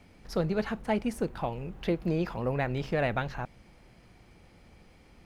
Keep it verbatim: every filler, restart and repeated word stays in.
ส่วนที่ประทับใจที่สุดของทริปนี้ของโรงแรมนี้คืออะไรบ้างครับ